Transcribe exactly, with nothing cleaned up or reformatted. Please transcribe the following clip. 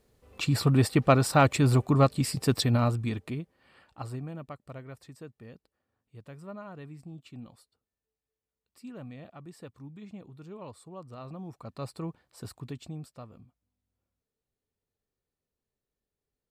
číslo dvě stě padesát šest z roku dva tisíce třináct sbírky a zejména pak paragraf třicet pět je takzvaná revizní činnost. Cílem je, aby se průběžně udržoval soulad záznamů v katastru se skutečným stavem.